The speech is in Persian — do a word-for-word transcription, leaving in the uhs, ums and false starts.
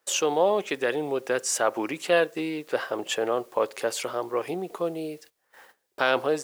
شما که در این مدت صبوری کردید و همچنان پادکست رو همراهی میکنید، پیام‌های